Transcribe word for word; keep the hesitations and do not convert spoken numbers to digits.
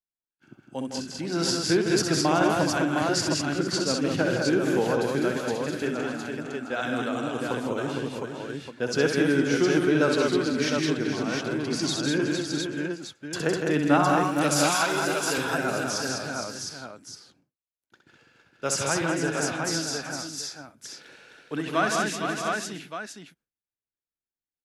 Und dieses Bild ist gemalt von einem christlichen Künstler, Michael Wilford, vielleicht kennt den der eine oder andere von euch. Der hat sehr viele schöne Bilder so in diesem Stil gemalt. Und dieses Bild trägt den Namen das heilende Herz. Das heilende Herz. Und ich weiß nicht, ich weiß nicht, ich weiß nicht,